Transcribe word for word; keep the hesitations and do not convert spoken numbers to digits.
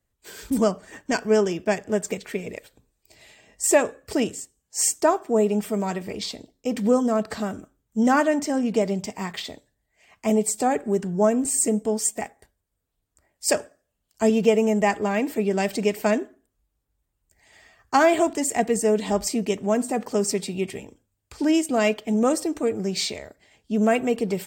Well, not really, but let's get creative. So please, stop waiting for motivation. It will not come, not until you get into action. And it starts with one simple step. So, are you getting in that line for your life to get fun? I hope this episode helps you get one step closer to your dream. Please like and most importantly share. You might make a difference.